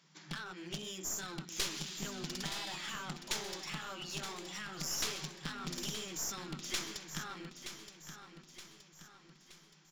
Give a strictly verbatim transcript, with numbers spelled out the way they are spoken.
I mean something, no matter how old, how young, how sick. I mean something. I'm